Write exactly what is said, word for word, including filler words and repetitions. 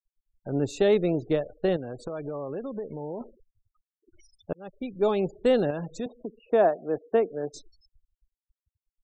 And the shavings get thinner, so I go a little bit more. And I keep going thinner just to check the thickness